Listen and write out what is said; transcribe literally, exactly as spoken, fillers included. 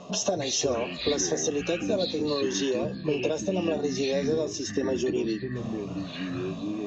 No obstant això, les facilitats de la tecnologia contrasten amb la rigidesa del sistema jurídic.